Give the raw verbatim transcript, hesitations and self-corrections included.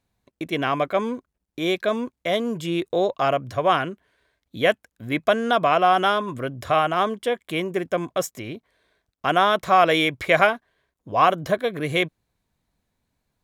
इति नामकम् एकम् एन् जी ओ आरब्धवान् यत् विपन्नबालानां वृद्धानां च केन्द्रितम् अस्ति, अनाथालयेभ्यः वार्धकगृहेभ्यः